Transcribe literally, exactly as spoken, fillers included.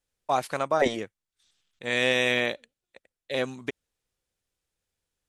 Ah, fica na Bahia. É, é bem